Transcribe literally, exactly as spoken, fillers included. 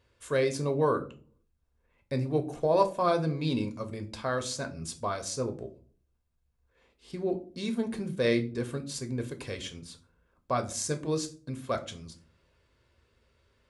phrase, and a word, and he will qualify the meaning of an entire sentence by a syllable. He will even convey different significations by the simplest inflections.